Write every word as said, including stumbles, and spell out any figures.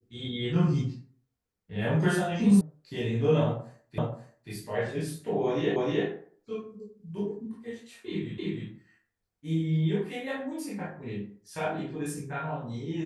E no Hit. É um personagem, querendo ou não, fez parte da história, história do, do mundo que a gente vive. vive. E eu queria muito sentar com ele, sabe? Poder sentar numa mesa.